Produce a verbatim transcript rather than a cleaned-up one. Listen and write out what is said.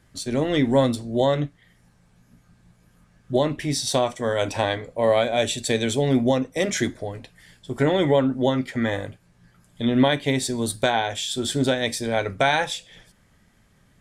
So it only runs one one piece of software at a time, or I, I should say there's only one entry point, so it can only run one command. And in my case it was bash, so as soon as I exited out of bash,